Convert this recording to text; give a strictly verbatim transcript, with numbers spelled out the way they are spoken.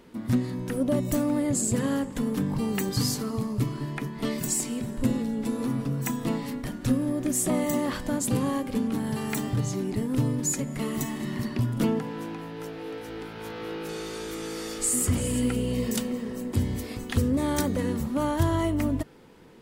Tudo é tão exato como o sol se pondo. Tá tudo certo, as lágrimas irão secar. Sei que nada vai mudar.